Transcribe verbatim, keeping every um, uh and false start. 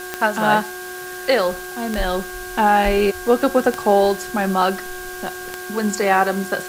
How's life? Uh, ill. I'm ill. I woke up with a cold. My mug, Wednesday Addams, that